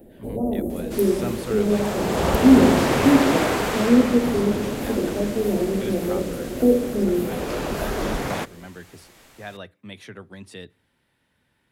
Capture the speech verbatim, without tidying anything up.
it was some sort of like it was proper. I remember because you had to like make sure to rinse it